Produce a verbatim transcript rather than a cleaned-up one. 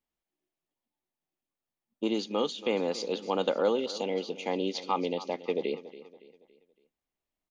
It is most famous as one of the earliest centers of Chinese Communist activity.